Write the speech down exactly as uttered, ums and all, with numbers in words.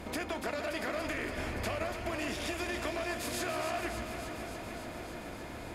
手と体に絡んでタラップに引きずり込まれつつある。